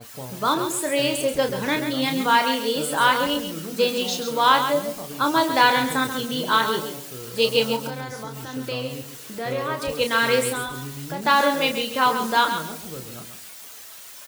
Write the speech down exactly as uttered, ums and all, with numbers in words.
bumps race एक घणनि ॾींहनि वारी रेस आहे जंहिंजी शुरूआत अमलदारनि सां थींदी आहे जेके मुक़रर वक़्तनि ते दरिया जे किनारे सां कतारुनि में बीठा हूंदा